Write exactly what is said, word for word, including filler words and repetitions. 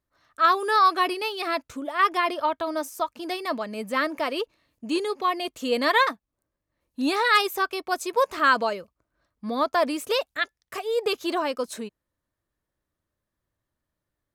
आउन अगाडि नै यहाँ ठुला गाडी अँटाउन सकिँदैन भन्ने जानकारी दिनुपर्ने थिएन र? यहाँ आइसकेपछि पो थाहा भयो। म त रिसले आँखै देखिरहेको छुइनँ।